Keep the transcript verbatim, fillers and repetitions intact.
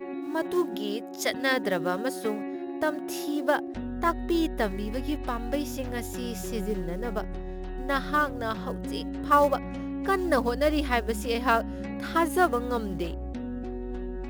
ꯃꯗꯨꯒꯤ ꯆꯠꯅꯗ꯭ꯔꯕ ꯑꯃꯁꯨꯡ ꯇꯝꯊꯤꯕ ꯇꯥꯛꯄꯤ ꯇꯝꯕꯤꯕꯒꯤ ꯄꯥꯝꯕꯩꯁꯤꯡ ꯑꯁꯤ ꯁꯤꯖꯤꯟꯅꯅꯕ ꯅꯍꯥꯛꯅ ꯍꯧꯖꯤꯛ ꯐꯥꯎꯕ ꯀꯟꯅ ꯍꯣꯠꯅꯔꯤ ꯍꯥꯏꯕꯁꯤ ꯑꯩꯍꯥꯛ ꯊꯥꯖꯕ ꯉꯝꯗꯦ ꯫